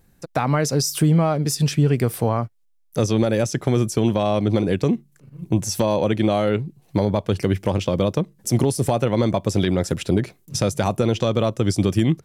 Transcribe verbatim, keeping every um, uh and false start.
damals als Streamer ein bisschen schwieriger vor? Also meine erste Konversation war mit meinen Eltern und das war original, Mama, Papa, ich glaube, ich brauche einen Steuerberater. Zum großen Vorteil war mein Papa sein Leben lang selbstständig. Das heißt, er hatte einen Steuerberater, wir sind dorthin.